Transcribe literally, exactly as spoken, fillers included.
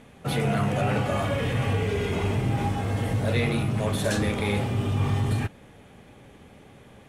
सिंह नाम का लड़का रेडी मोटरसाइकिल लेके